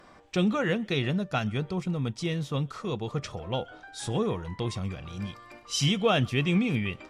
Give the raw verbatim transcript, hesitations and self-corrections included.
整个人给人的感觉都是那么尖酸刻薄和丑陋，所有人都想远离你。习惯决定命运，